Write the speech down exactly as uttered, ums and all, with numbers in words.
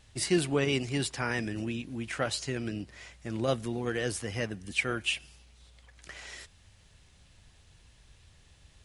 It's his way and his time, and we, we trust him and, and love the Lord as the head of the church.